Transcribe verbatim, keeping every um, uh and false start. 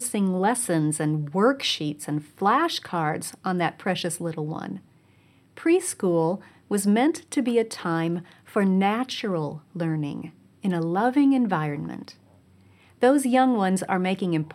lessons and worksheets and flashcards on that precious little one. Preschool was meant to be a time for natural learning in a loving environment. Those young ones are making important